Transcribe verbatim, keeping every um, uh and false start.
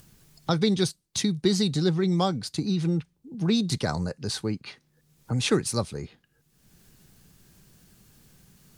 I've been just too busy delivering mugs to even read Galnet this week. I'm sure it's lovely.